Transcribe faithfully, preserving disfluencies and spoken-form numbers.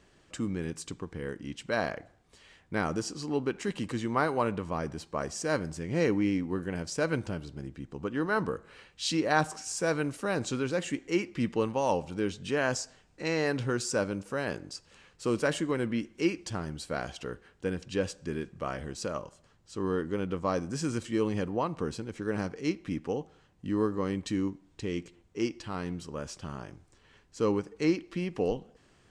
two minutes to prepare each bag. Now, this is a little bit tricky because you might want to divide this by seven, saying, hey, we, we're going to have seven times as many people. But you remember, she asks seven friends. So there's actually eight people involved. There's Jess and her seven friends. So it's actually going to be eight times faster than if Jess did it by herself. So we're going to divide it. This is if you only had one person. If you're going to have eight people, you are going to take eight times less time. So with eight people,